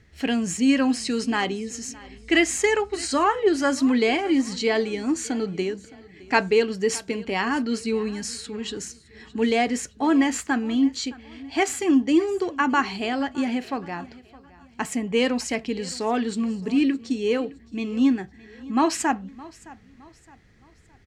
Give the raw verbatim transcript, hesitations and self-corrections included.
Franziram-se os narizes, cresceram os olhos às mulheres de aliança no dedo, cabelos despenteados e unhas sujas, mulheres honestamente recendendo a barrela e a refogado. Acenderam-se aqueles olhos num brilho que eu, menina, mal sabia.